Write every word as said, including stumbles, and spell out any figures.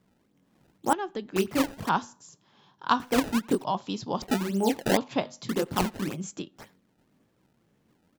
One of the greatest tasks after he took office was to remove all threats to the company and state.